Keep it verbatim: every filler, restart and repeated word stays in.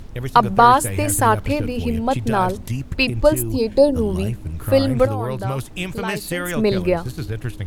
ਅब्बास ਦੇ ਸਾਥੇ ਦੀ ਹਿੰਮਤ ਨਾਲ ਪੀਪਲਸ ਥੀਏਟਰ ਨੂੰ ਵੀ ਫਿਲਮ ਬਣਾਉਣ ਦਾ ਲਾਇਸੈਂਸ ਮਿਲ ਗਿਆ।